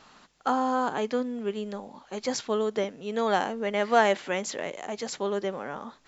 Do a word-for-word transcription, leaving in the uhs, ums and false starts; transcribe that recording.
uh I don't really know I just follow them you know lah whenever I have friends right I just follow them around